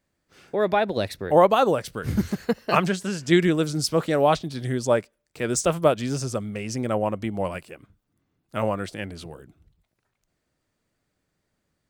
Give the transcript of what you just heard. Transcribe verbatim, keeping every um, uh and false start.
Or a Bible expert. Or a Bible expert. I'm just this dude who lives in Spokane, Washington, who's like, okay, this stuff about Jesus is amazing, and I want to be more like him. I want to understand his word.